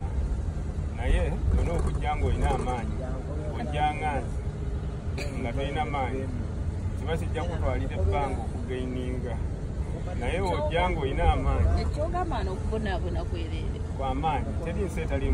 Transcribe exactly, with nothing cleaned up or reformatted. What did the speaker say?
naye olina okujja ng'olina amaanyi ojjanganzi nga tolina maanyi kiba kijja kutwalira ebbanga okugaininga naye ojja ng'olina amaanyi ekyogamba n'okubonaabona kwereere kw'amaanyi teri nsi etali